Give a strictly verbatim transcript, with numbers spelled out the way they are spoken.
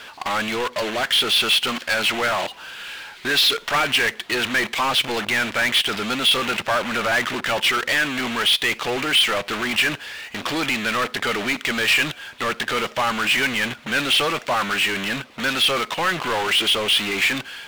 on your Alexa system as well. This project is made possible again thanks to the Minnesota Department of Agriculture and numerous stakeholders throughout the region, including the North Dakota Wheat Commission, North Dakota Farmers Union, Minnesota Farmers Union, Minnesota Corn Growers Association,